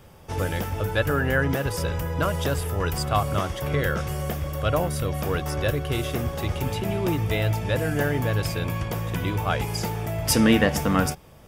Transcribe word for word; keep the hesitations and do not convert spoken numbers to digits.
Clinic of veterinary medicine, not just for its top-notch care, but also for its dedication to continually advance veterinary medicine to new heights. To me, that's the most